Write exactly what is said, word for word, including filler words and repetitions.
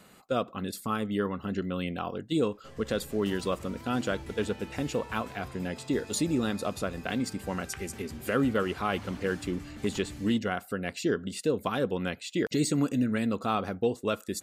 up on his five-year, one hundred million dollars deal, which has four years left on the contract, but there's a potential out after next year. So CeeDee Lamb's upside in dynasty formats is, is very, very high compared to his just redraft for next year, but he's still viable next year. Jason Witten and Randall Cobb have both left this